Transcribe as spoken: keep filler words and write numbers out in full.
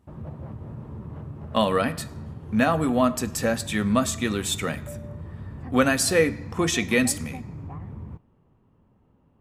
All right, now we want to test your muscular strength. When I say push against me,